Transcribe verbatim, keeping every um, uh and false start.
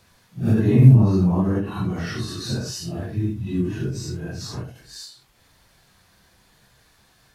The game was a moderate commercial success, likely due to its advanced graphics.